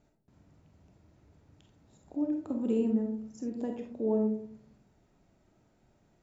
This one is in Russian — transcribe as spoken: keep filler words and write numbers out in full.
сколько время в светочкове